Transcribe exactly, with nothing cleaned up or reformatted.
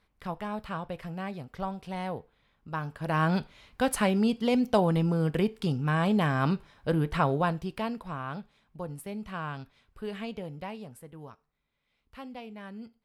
เขาก้าวเท้าไปข้างหน้าอย่างคล่องแคล่วบางครั้งก็ใช้มีดเล่มโตในมือริดกิ่งไม้หนามหรือเถาวัลย์ที่กั้นขวางบนเส้นทางเพื่อให้เดินได้อย่างสะดวกทันใดนั้น